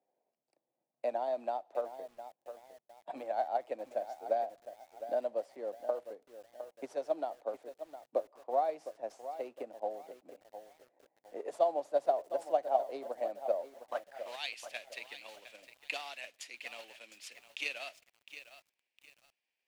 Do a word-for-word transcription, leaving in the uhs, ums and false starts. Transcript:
And I am not perfect. I mean, I, I can attest to that. None of us here are perfect. He says, I'm not perfect, but Christ has taken hold of me. It's almost, that's how, that's like how Abraham felt. Like Christ had taken hold of him. God had taken hold of him and said, get up, get up, get up.